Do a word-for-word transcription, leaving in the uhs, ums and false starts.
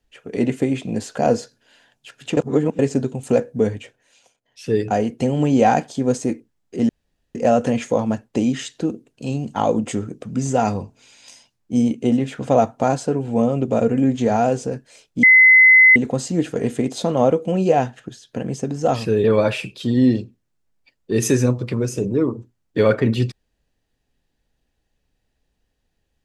Tipo, ele fez, nesse caso, tipo, tinha algo mesmo parecido com Flappy Bird. Sei. Aí tem uma I A que você, ele, ela transforma texto em áudio, tipo, bizarro. E ele, tipo, fala pássaro voando, barulho de asa, e ele conseguiu, tipo, efeito sonoro com I A. Tipo, isso- pra mim isso é bizarro. Sei. Eu acho que esse exemplo que você deu, eu acredito